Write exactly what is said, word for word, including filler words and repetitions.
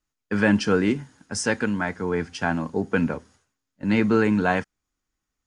Eventually, a second microwave channel opened up, enabling live